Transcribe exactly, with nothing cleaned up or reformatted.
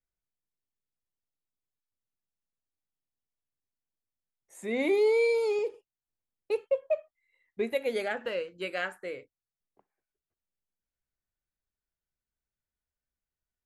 Sí. Viste que llegaste, llegaste.